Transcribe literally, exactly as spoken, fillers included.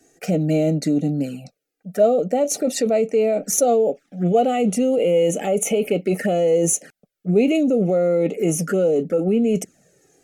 can man do to me? Though that scripture right there. So what I do is I take it because reading the word is good, but we need